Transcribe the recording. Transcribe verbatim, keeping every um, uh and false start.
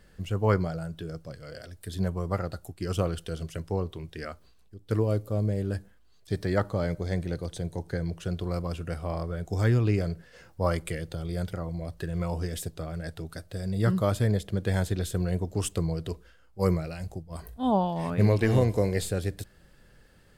voimaeläin työpajoja, eli sinne voi varata kukin osallistuja semmoisen puoli tuntia jutteluaikaa meille, sitten jakaa jonkun henkilökohtaisen kokemuksen, tulevaisuuden haaveen, kunhan ei ole liian vaikeaa tai liian traumaattinen, me ohjeistetaan aina etukäteen, niin jakaa mm. sen ja sitten me tehdään sille semmoinen niin kustomoitu voimaeläinkuva. Oi. Ja me oltiin Hongkongissa ja sitten